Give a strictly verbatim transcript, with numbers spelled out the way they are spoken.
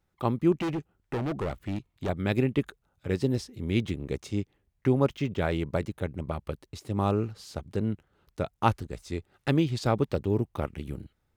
کمپیوٹِڈ tomography یا میگنِٹک resonance اِمیجنگ گژھِ ٹیومرٕچ جایہِ بَدِ کڑنہٕ باپتھ استعمال سپدٕنۍ تہٕ اتھ گژھِ اَمی حسابہٕ تدورُک کرنہٕ یُن۔